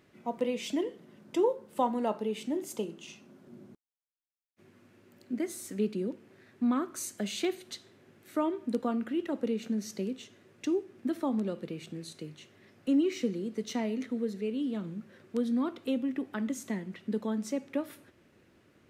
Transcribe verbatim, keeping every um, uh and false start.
operational to formal operational stage. This video marks a shift from the concrete operational stage to the formal operational stage. Initially, the child who was very young was not able to understand the concept of